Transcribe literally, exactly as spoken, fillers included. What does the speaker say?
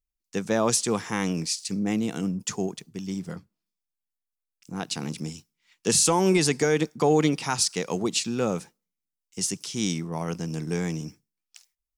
The veil still hangs to many an untaught believer. That challenged me. The song is a golden casket of which love is the key rather than the learning.